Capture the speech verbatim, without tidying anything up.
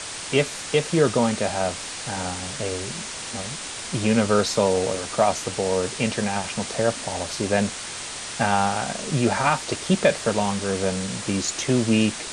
if if you're going to have uh, a you know, universal or across the board international tariff policy, then uh, you have to keep it for longer than these two week